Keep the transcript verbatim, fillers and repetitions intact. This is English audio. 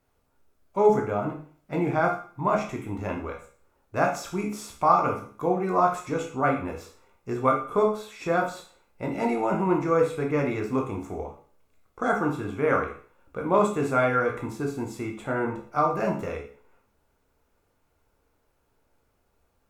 overdone, and you have mush to contend with. That sweet spot of Goldilocks just rightness is what cooks, chefs, and anyone who enjoys spaghetti is looking for. Preferences vary, but most desire a consistency turned al dente.